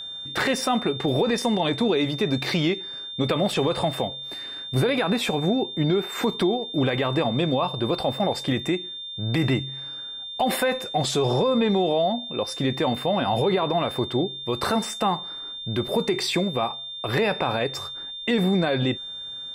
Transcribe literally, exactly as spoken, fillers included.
Très simple pour redescendre dans les tours et éviter de crier, notamment sur votre enfant. Vous allez garder sur vous une photo ou la garder en mémoire de votre enfant lorsqu'il était bébé. En fait, en se remémorant lorsqu'il était enfant et en regardant la photo, votre instinct de protection va réapparaître et vous n'allez